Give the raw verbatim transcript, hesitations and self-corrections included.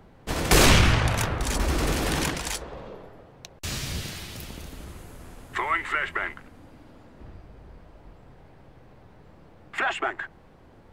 Throwing flashbang. Flashbang.